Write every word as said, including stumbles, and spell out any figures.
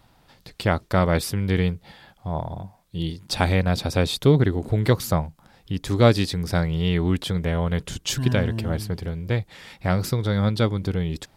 특히 아까 말씀드린 어, 이 자해나 자살시도 그리고 공격성 이 두 가지 증상이 우울증 내원의 두 축이다 음. 이렇게 말씀을 드렸는데 양극성 장애 환자분들은 이